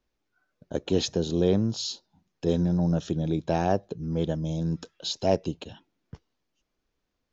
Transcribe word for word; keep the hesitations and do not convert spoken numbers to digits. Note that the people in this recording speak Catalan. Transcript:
Aquestes lents tenen una finalitat merament estètica.